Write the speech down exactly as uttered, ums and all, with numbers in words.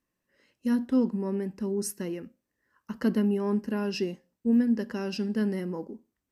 Ja tog momenta ustajem, a kada mi on traži, umem da kažem da ne mogu.